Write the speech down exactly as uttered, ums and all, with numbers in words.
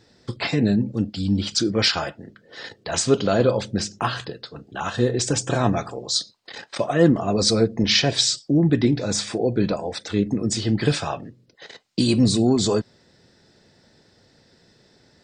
zu kennen und die nicht zu überschreiten. Das wird leider oft missachtet und nachher ist das Drama groß. Vor allem aber sollten Chefs unbedingt als Vorbilder auftreten und sich im Griff haben. Ebenso sollten